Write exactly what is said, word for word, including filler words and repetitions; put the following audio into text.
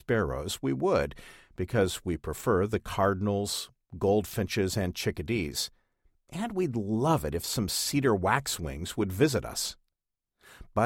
sparrows, we would, because we prefer the cardinals, goldfinches, and chickadees. And we'd love it if some cedar waxwings would visit us.